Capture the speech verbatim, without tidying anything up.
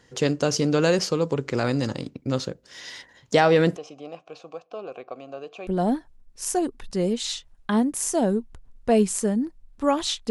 ochenta cien dólares solo porque la venden ahí. No sé. Ya, obviamente, si tienes presupuesto, le recomiendo. De hecho, hay Soap dish and soap, basin, brush